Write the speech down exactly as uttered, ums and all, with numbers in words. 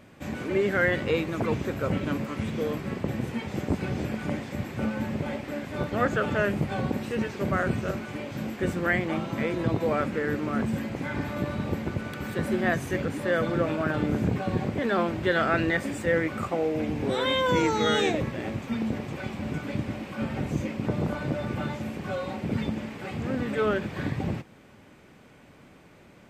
Me, her, and Aiden will go pick up them from school. Or it's okay. She'll just go by herself. It's raining. Aiden don't go out very much. Since he has sickle cell, we don't want him to, you know, get an unnecessary cold or fever or anything. What are you doing?